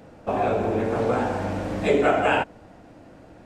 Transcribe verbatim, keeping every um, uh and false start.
เราดูนะครับว่าไอ้ปรับปราม